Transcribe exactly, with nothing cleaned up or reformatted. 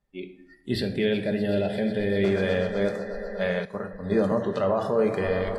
y, y sentir el cariño de la gente y de ver eh, correspondido, ¿no?, tu trabajo y que